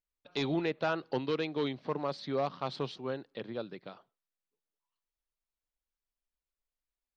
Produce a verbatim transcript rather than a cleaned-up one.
egunetan ondorengo informazioa jaso zuen herrialdeka.